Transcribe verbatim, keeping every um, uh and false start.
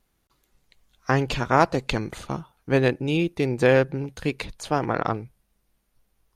Ein Karatekämpfer wendet nie denselben Trick zweimal an.